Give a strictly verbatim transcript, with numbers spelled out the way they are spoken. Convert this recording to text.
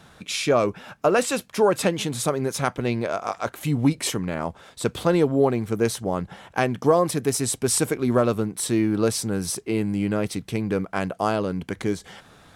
show. Uh, let's just draw attention to something that's happening a, a few weeks from now, so plenty of warning for this one. And granted, this is specifically relevant to listeners in the United Kingdom and Ireland, because